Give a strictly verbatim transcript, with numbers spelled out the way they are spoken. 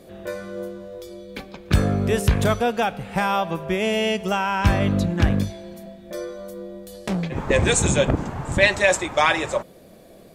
This trucker got to have a big light tonight. And this is a fantastic body. It's a